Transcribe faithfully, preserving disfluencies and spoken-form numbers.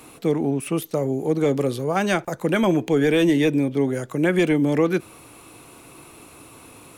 u sustavu odgoja i obrazovanja, ako nemamo povjerenje jedni u druge, ako ne vjerujemo roditelji,